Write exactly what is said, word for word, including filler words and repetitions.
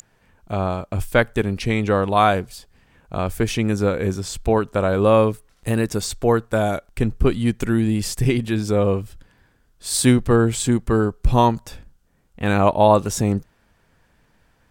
uh, affected and changed our lives. Uh, fishing is a is a sport that I love, and it's a sport that can put you through these stages of super, super pumped and all at the same time.